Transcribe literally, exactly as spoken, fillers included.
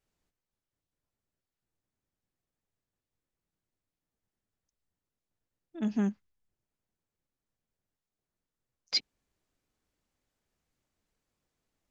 Ujú. Sí.